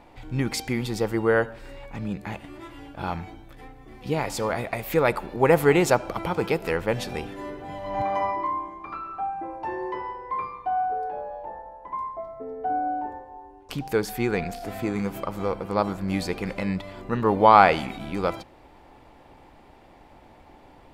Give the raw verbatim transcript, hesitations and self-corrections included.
new experiences everywhere. I mean, I, um, yeah, so I, I feel like whatever it is, I'll, I'll probably get there eventually. Keep those feelings, the feeling of, of, the, of the love of music, and, and remember why you, you loved it.